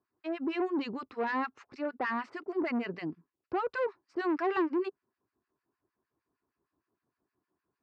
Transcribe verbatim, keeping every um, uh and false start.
ए बे उन्दै गथ'आ फुख्रियाव दासो गुंग्राय नेरदों। थौ थौ जों ओंखारलांदिनि।